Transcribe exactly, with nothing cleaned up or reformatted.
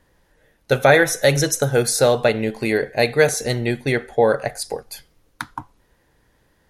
The virus exits the host cell by nuclear egress and nuclear pore export.